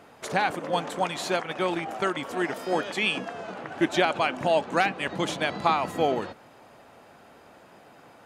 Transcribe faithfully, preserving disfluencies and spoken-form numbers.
Half at one twenty-seven to go, lead thirty-three to fourteen. Good job by Paul Gratton there pushing that pile forward.